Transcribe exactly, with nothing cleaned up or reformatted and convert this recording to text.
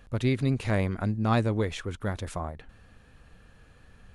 But evening came, and neither wish was gratified.